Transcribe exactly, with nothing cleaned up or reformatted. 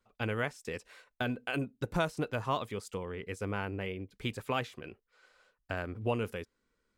and arrested. And and the person at the heart of your story is a man named Peter Fleischmann, um, one of those.